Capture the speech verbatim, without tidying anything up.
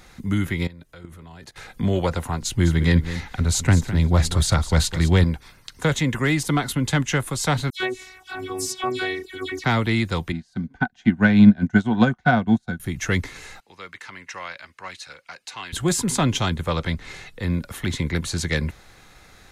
moving in overnight, more weather fronts moving in, and a strengthening west or southwesterly wind. thirteen degrees, the maximum temperature for Saturday. And on Sunday, it'll be cloudy. There'll be some patchy rain and drizzle. Low cloud also featuring, although becoming dry and brighter at times, with some sunshine developing in fleeting glimpses again.